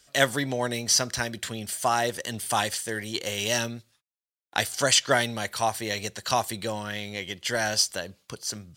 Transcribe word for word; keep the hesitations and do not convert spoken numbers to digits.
every morning, sometime between five and five thirty a.m. I fresh grind my coffee. I get the coffee going. I get dressed. I put some